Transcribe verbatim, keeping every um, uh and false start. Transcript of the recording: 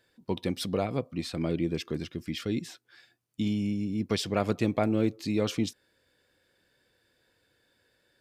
pouco tempo sobrava, por isso a maioria das coisas que eu fiz foi isso. E, e depois sobrava tempo à noite e aos fins de